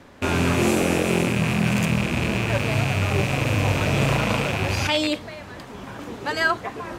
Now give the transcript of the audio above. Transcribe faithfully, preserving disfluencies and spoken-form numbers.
ให้มาเร็ว